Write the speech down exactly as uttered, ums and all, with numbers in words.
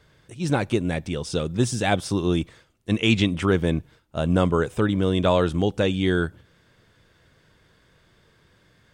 He's not getting that deal. So this is absolutely an agent-driven uh, number at thirty million dollars, multi-year.